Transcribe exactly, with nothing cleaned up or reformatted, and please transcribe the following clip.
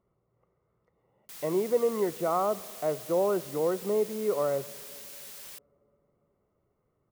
And even in your job, as dull as yours may be, or as